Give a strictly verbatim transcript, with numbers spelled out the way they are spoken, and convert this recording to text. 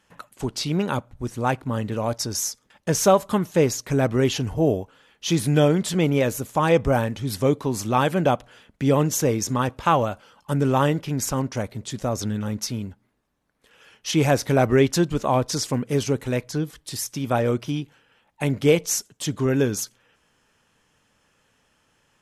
for teaming up with like-minded artists. A self-confessed collaboration whore, she's known to many as the firebrand whose vocals livened up Beyoncé's My Power on the Lion King soundtrack in two thousand nineteen. She has collaborated with artists from Ezra Collective to Steve Aoki and Ghetts to Gorillaz.